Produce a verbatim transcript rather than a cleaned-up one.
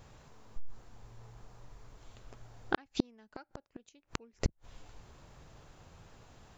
афина как подключить пульт